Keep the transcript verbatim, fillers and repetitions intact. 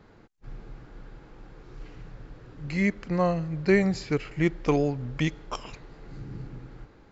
гипно денсер литл биг